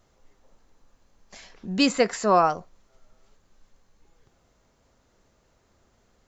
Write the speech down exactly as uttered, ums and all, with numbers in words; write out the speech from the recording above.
бисексуал